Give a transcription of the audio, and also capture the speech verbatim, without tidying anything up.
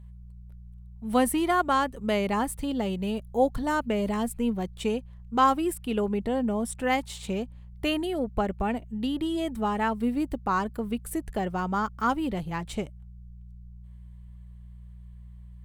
વઝીરાબાદ બૈરાઝથી લઈને ઓખલા બૈરાઝની વચ્ચે બાવીસ કિલોમીટરનો સ્ટ્રેચ છે તેની ઉપર પણ ડીડીએ દ્વારા વિવિધ પાર્ક વિકસિત કરવામાં આવી રહ્યા છે.